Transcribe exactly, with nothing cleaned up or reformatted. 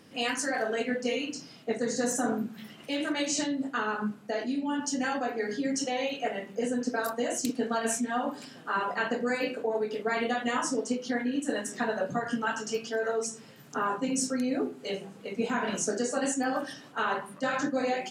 answer at a later date. If there's just some information um, that you want to know, but you're here today and it isn't about this, you can let us know um, at the break, or we can write it up now, so we'll take care of needs, and it's kind of the parking lot to take care of those uh, things for you if, if you have any. So just let us know. Uh, Doctor Goyette